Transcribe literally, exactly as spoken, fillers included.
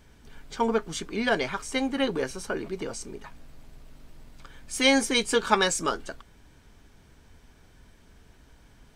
천구백구십일 년에 학생들에 의해서 설립이 되었습니다. Since its commencement,